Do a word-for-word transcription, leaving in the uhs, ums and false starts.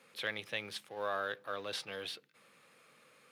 Is there any things for our, our listeners